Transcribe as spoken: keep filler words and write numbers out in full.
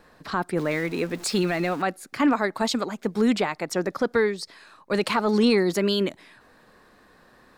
popularity of a team? I know it's kind of a hard question, but like the Blue Jackets or the Clippers or the Cavaliers, I mean,